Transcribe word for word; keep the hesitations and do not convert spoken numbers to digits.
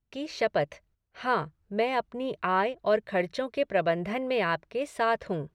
की शपथ, हाँ, मैं अपनी आय और खर्चों के प्रबंधन में आपके साथ हूँ।